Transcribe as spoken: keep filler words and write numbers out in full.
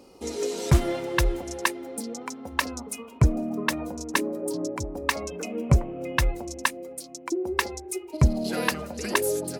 Shine your face.